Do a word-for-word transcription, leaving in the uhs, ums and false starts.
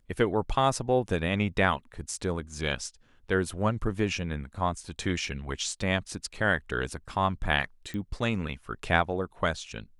If it were possible that any doubt could still exist, there is one provision in the Constitution which stamps its character as a compact too plainly for cavil or question.